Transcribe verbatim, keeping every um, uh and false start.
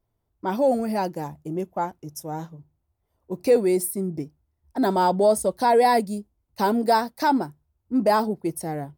ma ha onwe ha ga-emekwa etu ahụ. Oke wee sị mbe, ana m agba ọsọ karịa gị ka m gaa, kama mbe ahụ kwetara